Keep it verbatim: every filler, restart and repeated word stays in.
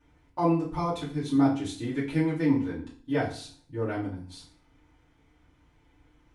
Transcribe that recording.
On the part of His Majesty the King of England, yes, Your Eminence.